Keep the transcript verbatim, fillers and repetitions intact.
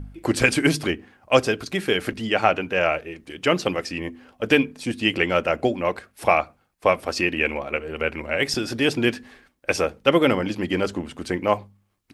kunne tage til Østrig og tage på skiferie, fordi jeg har den der øh, Johnson-vaccine, og den synes de ikke længere, der er god nok fra, fra, fra sjette januar, eller hvad det nu er, ikke? Så, så det er sådan lidt, altså, der begynder man ligesom igen at skulle, skulle tænke, nå,